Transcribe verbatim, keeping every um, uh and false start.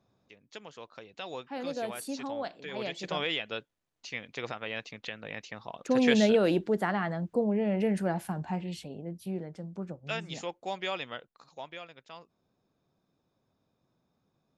行，这么说可以，但我还有那个更喜欢祁同伟，对，他我觉得祁同也是个。伟演的挺这个反派演的挺真的，演挺好的，他终于确实。能有一部咱俩能共认认出来反派是谁的剧了，真不容易啊！但你说光标里面，黄标那个张